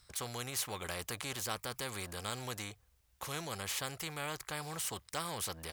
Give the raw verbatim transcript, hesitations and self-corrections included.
तो मनीस वगडायतकीर जाता त्या वेदनांमदीं खंय मनशांती मेळत काय म्हूण सोदतां हांव सध्या.